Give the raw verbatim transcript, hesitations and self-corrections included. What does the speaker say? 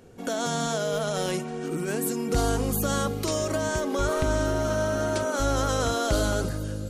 Өзіңді аңсап тұрамын,